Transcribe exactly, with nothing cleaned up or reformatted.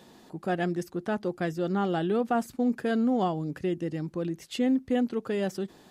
cu care am discutat ocazional la Leova spun că nu au încredere în politicieni pentru că îi asociază